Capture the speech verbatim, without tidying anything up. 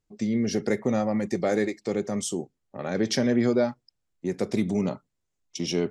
tým, že prekonávame tie bariéry, ktoré tam sú. A najväčšia nevýhoda je tá tribúna. Čiže